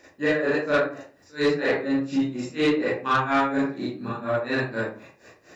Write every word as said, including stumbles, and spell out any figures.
Yeah, that's a, so it's like when she said that manga will eat manga, then uh,